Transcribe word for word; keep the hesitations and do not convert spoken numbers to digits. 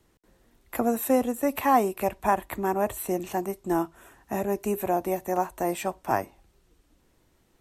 Cafodd y ffyrdd eu cau ger Parc Manwerthu yn Llandudno oherwydd difrod i adeiladau siopau.